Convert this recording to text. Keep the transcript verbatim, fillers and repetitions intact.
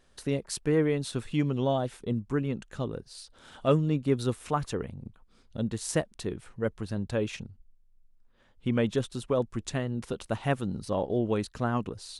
The experience of human life in brilliant colours only gives a flattering and deceptive representation. He may just as well pretend that the heavens are always cloudless,